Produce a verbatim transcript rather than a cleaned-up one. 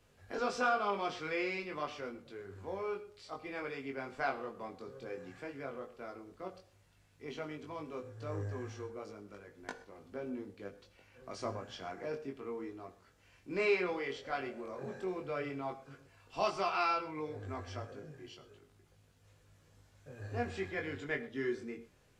Ez a szánalmas lény vasöntő volt, aki nemrégiben felrobbantotta egyik fegyverraktárunkat, és amint mondotta, utolsó gazembereknek tart bennünket, a szabadság eltipróinak, Nero és Caligula utódainak, hazaárulóknak, stb. stb. Nem sikerült meggyőzni